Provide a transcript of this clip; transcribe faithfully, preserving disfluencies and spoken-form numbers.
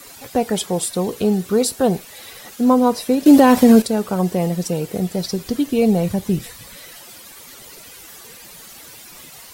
backpackers hostel in Brisbane. De man had veertien dagen in hotelquarantaine gezeten en testte drie keer negatief.